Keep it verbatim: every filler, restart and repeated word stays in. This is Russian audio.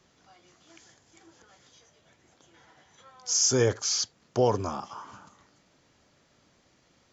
секс порно